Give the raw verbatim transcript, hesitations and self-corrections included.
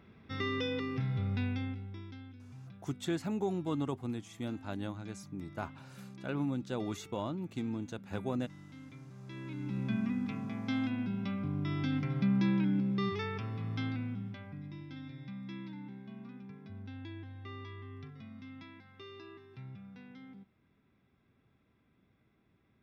구칠삼공 번으로 보내주시면 반영하겠습니다. 짧은 문자 오십 원, 긴 문자 백 원에